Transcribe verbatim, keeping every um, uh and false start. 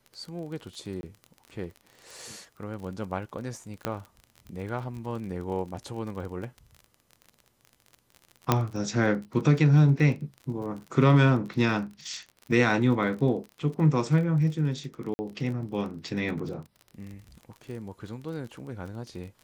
스무고개 좋지. 오케이. 그러면 먼저 말 꺼냈으니까 내가 한번 내고 맞춰보는 거 해볼래? 아, 나 잘 못하긴 하는데, 뭐, 그러면 그냥 네, 아니요 말고 조금 더 설명해주는 식으로 게임 한번 진행해보자. 음, 오케이. 뭐 그 정도는 충분히 가능하지.